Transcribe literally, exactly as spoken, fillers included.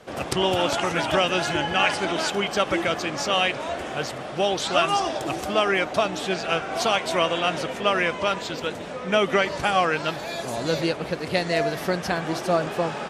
Applause from his brothers and a nice little sweet uppercut inside as Walsh lands a flurry of punches, uh, Sykes rather lands a flurry of punches, but no great power in them. Oh, lovely uppercut again there with the front hand this time from